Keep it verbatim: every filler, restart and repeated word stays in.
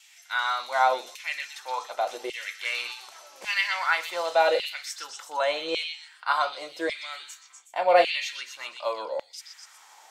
um, where I'll kind of talk about the video again, kind of how I feel about it if I'm still playing it um, in three months, and what I initially think overall.